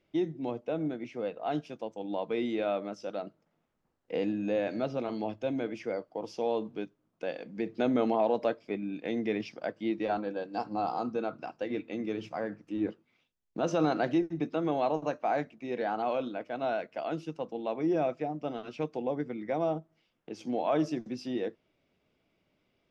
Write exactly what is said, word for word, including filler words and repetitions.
اكيد مهتم بشويه انشطه طلابيه مثلا، ال- مثلا مهتم بشويه كورسات بت بتنمي مهاراتك في الانجليش اكيد، يعني لان احنا عندنا بنحتاج الانجليش في حاجات كتير. مثلا اكيد بتنمي مهاراتك في حاجات كتير. يعني هقول لك انا كأنشطة طلابية، في عندنا نشاط طلابي في الجامعة اسمه اي سي بي سي.